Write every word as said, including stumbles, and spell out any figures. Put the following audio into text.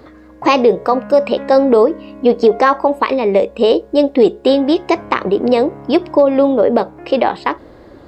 Khoe đường cong cơ thể cân đối, dù chiều cao không phải là lợi thế nhưng Thủy Tiên biết cách tạo điểm nhấn, giúp cô luôn nổi bật khi đọ sắc.